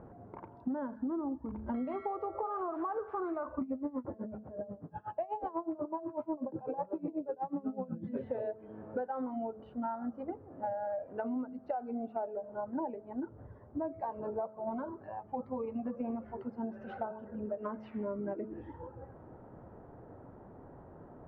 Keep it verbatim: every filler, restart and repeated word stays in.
ምን ሆንኩኝ እንዴ ፎቶ እኮ ነው ኖርማል እኮ ነው ላኩልኝ እኔ አሁን ኖርማል ፎቶ ነው በቃ ላኩልኝ በጣም ነው ሞልሽ በጣም ነው ሞልሽ ምናምን ሲለኝ ደግሞ መጥቻ አገኝሻለሁ ምናምን አለኝና በቃ እንደዛ ከሆነ ፎቶ እንደዚህ አይነት ፎቶ ተነስተሽ ላኩልኝ በእናትሽ ምናምን አለኝ